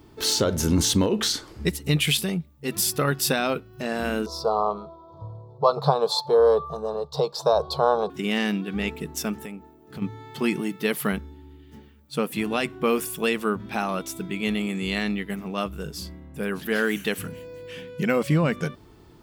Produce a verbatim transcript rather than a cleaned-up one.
Suds and Smokes. It's interesting. It starts out as um, one kind of spirit, and then it takes that turn at the end to make it something completely different. So if you like both flavor palettes, the beginning and the end, you're going to love this. They're very different. You know, if you like the